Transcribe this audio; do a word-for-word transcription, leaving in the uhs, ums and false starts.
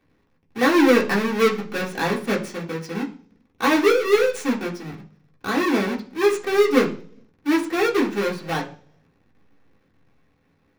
Now you're angry because I said simpleton. I didn't mean simpleton. I meant misguided. Misguided, Rosebud.